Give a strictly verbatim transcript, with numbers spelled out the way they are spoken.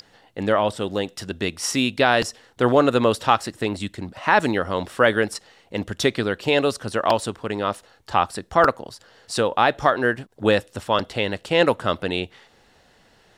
and they're also linked to the Big C. Guys, they're one of the most toxic things you can have in your home, fragrance, in particular candles, because they're also putting off toxic particles. So I partnered with the Fontana Candle Company.